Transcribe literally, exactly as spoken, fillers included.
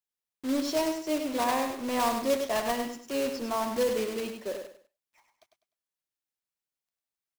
Michel Stigler met en doute la validité du mandat des Lakers.